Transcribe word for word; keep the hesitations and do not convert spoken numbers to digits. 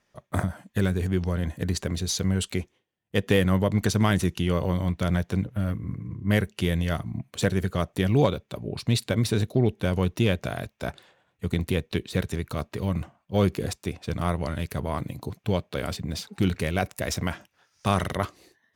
eläinten hyvinvoinnin edistämisessä myöskin eteen on, mikä sä mainitsitkin jo, on, on tämä näiden ö, merkkien ja sertifikaattien luotettavuus. Mistä, mistä se kuluttaja voi tietää, että jokin tietty sertifikaatti on oikeasti sen arvoinen, eikä vaan niin kuin tuottaja sinne kylkeen lätkäisemä tarra?